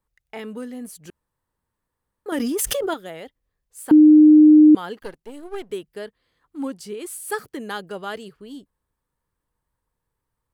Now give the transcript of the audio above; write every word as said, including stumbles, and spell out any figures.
Ambulance driver मरीज के बगैर इस्तेमाल करते हुए देखकर मुझे सख्त नागवारी हुई।